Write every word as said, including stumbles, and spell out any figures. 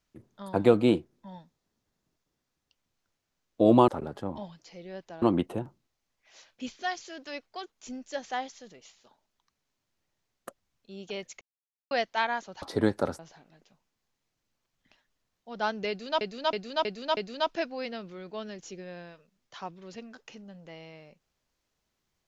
어, 가격이 어, 오만 원 달라져. 어, 재료에 따라 만 원 밑에야? 비쌀 수도 있고 진짜 쌀 수도 있어. 이게 재료에 따라서 다 재료에 따라서. 달라져. 어, 난 내 눈앞, 내 눈앞, 내 눈앞, 내 눈앞, 내 눈앞에 보이는 물건을 지금 답으로 생각했는데